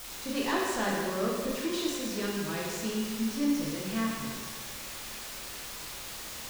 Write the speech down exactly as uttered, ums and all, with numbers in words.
To the outside world, Patricius's young wife seemed contented and happy.